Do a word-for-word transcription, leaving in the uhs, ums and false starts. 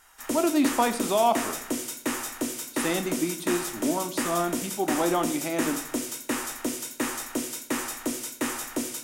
What do these places offer? Sandy beaches, warm sun, people to wait on you hand in